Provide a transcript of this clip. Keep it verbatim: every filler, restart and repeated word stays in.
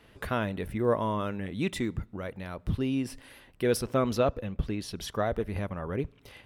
Kind. If you're on YouTube right now, please give us a thumbs up and please subscribe if you haven't already.